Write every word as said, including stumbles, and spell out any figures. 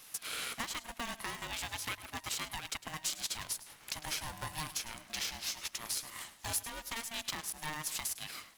Nasze grupy lokalne łyżowe podwyższają liczbę ponad trzydzieści osób. Czy doszło do poparcia w dzisiejszych czasach? Zostało coraz mniej czasu dla nas wszystkich.